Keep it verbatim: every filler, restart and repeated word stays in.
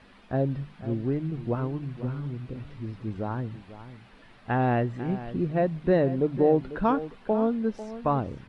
and the wind wound round at his desire, as if he had been the gold cock on the spire.